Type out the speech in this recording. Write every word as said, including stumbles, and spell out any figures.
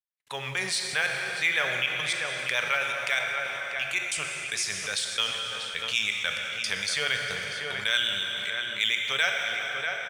Convencional de la Unión Cívica Radical, y que es una presentación aquí en la provincia de Misiones, Tribunal Electoral,